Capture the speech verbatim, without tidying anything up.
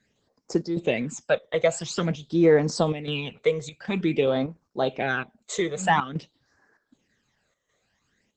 to do things, but I guess there's so much gear and so many things you could be doing, like uh, to the sound.